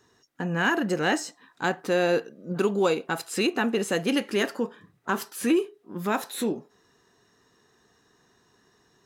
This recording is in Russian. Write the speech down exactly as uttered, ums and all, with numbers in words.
Она родилась от э, другой овцы. Там пересадили клетку овцы в овцу.